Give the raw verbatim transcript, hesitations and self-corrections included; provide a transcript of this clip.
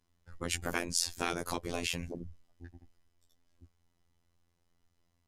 which prevents further copulation.